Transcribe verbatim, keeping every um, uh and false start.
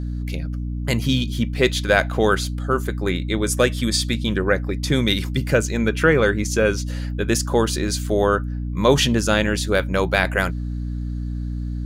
camp. And he he pitched that course perfectly. It was like he was speaking directly to me, because in the trailer he says that this course is for motion designers who have no background.